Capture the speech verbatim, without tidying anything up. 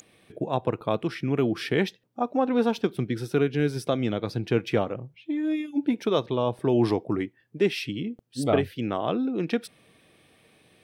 cu uppercut-ul și nu reușești, acum trebuie să aștepți un pic să se regenereze stamina ca să încerci iară. Și e un pic ciudat la flow-ul jocului. Deși, spre da. final, începi